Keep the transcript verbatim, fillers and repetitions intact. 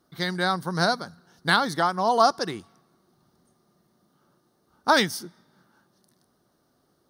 He came down from heaven. Now he's gotten all uppity. I mean,